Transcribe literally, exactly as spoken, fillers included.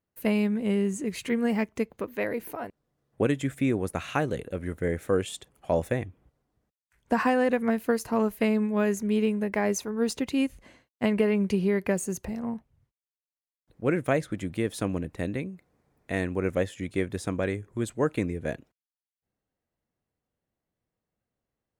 Fame is extremely hectic, but very fun. What did you feel was the highlight of your very first Hall of Fame? The highlight of my first Hall of Fame was meeting the guys from Rooster Teeth and getting to hear Gus's panel. What advice would you give someone attending, and what advice would you give to somebody who is working the event?